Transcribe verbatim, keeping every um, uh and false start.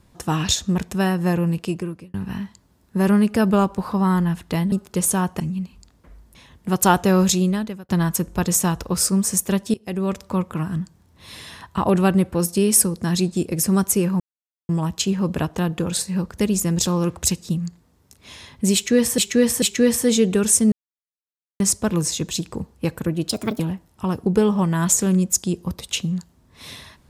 Tvář mrtvé Veroniky Gruginové. Veronika byla pochována v den desáté. dvacátého října devatenáct set padesát osm se ztratí Edward Corcoran a o dva dny později soud nařídí exhumaci jeho mladšího bratra Dorseyho, který zemřel rok předtím. Zjišťuje se, zjišťuje se, zjišťuje se, že Dorsey nespadl z žebříku, jak rodiče tvrdili, ale ubil ho násilnický otčím.